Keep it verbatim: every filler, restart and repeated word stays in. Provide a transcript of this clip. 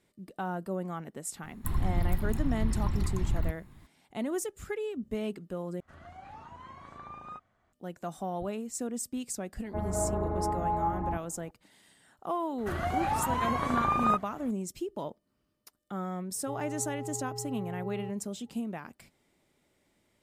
uh, going on at this time, and I heard the men talking to each other, and it was a pretty big building, like the hallway, so to speak, so I couldn't really see what was going on, but I was like, oh, oops, like I hope I'm not, you know, bothering these people. Um, so I decided to stop singing, and I waited until she came back.